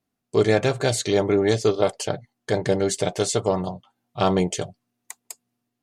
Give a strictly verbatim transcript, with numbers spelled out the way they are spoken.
Bwriadaf gasglu amrywiaeth o ddata gan gynnwys data safonol a meintiol